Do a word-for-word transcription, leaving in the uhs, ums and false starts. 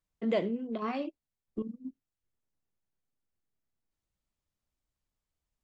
Định đấy. Ừ.